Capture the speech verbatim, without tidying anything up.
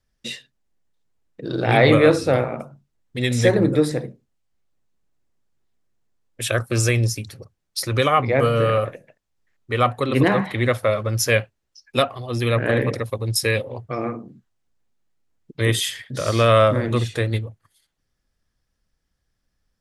مين اللعيب بقى ال... يسا. مين سالم النجم ده؟ الدوسري. مش عارف ازاي نسيته بقى، بس اللي بيلعب بجد. بيلعب كل فترات جناح. كبيرة فبنساه. لا أنا قصدي بيلعب كل فترة أي. فبنساه اه. آه. ماشي تعالى. مش دور ماشي. تاني بقى.